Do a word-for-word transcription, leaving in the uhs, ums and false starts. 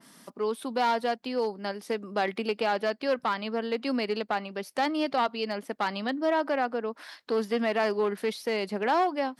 आप रोज सुबह आ जाती हो, नल से बाल्टी लेके आ जाती हो और पानी भर लेती हो, मेरे लिए पानी बचता नहीं है, तो आप ये नल से पानी मत भरा करा करो। तो उस दिन मेरा गोल्ड फिश से झगड़ा हो गया।